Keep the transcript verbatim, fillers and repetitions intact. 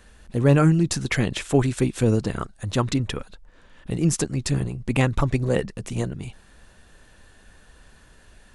They ran only to the trench forty feet further down and jumped into it, and instantly turning, began pumping lead at the enemy.